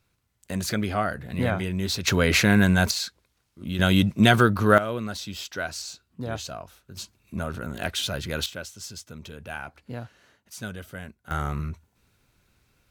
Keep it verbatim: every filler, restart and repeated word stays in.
and it's going to be hard, and you're yeah. going to be in a new situation, and that's, you know, you never grow unless you stress yeah. yourself. It's no different than exercise. You got to stress the system to adapt. Yeah. It's no different. Um,